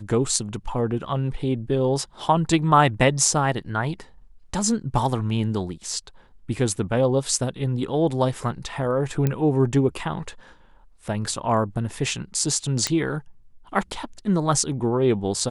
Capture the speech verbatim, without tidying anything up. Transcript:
ghosts of departed unpaid bills haunting my bedside at night doesn't bother me in the least, because the bailiffs that in the old life lent terror to an overdue account, thanks to our beneficent systems here, are kept in the less agreeable set